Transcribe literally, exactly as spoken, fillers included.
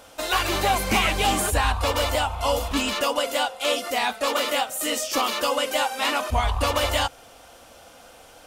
East side, throw it up, O P, throw it up, eighth Ave, throw it up, Sis Trunk, throw it up, Man Apart, throw it up.